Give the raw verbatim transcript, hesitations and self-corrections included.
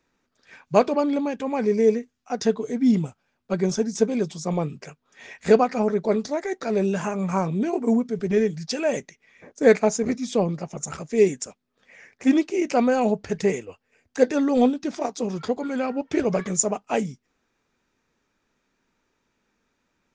Ba tobane le maeto a malelele a theko e boima bakeng sa ditshebeletso tsa mantlha. Re batla hore kontraka e qalelle hanghang mme ho beuwe pepeneneng ditjhelete tse tla sebediswa ho ntlafatsa kgafetsa. Tleliniki e tlameha ho phethelwa qetellong ho netefatsa hore tlhokomelo ya bophelo bakeng sa baahi